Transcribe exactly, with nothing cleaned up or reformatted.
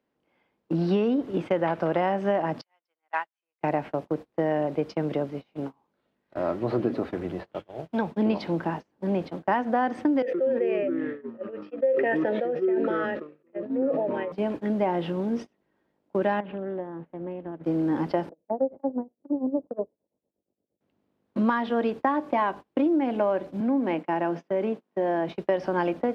Ei îi se datorează acea generație care a făcut decembrie optzeci și nouă. Nu sunteți o feministă, nu? Nu, în niciun caz, în niciun caz, dar sunt destul de lucidă ca să-mi dau seama că nu omagem îndeajuns curajul femeilor din această țară. Și mai spun un lucru. Majoritatea primelor nume care au sărit și personalități